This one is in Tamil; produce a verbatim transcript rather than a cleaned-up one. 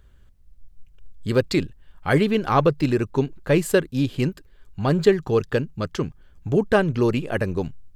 இவற்றில் அழிவின் ஆபத்தில் இருக்கும் கைசர் இ ஹிந்த், மஞ்சள் கோர்கன் மற்றும் பூட்டான் குளோரி அடங்கும்.